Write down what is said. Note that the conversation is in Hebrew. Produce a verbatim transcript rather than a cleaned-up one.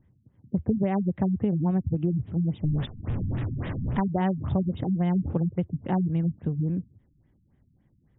אותי ביד הכרתי לעומק בגיל עשרים ושלוש. עד אז חודש אב היה מחולק לתשעה ימים עצובים.